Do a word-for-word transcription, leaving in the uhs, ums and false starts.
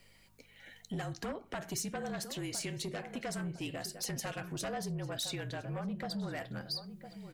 L'autor participa de les tradicions didàctiques antigues, sense refusar les innovacions harmòniques modernes.